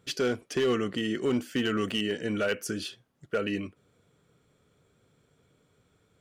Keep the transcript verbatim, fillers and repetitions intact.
Theologie und Philologie in Leipzig, Berlin.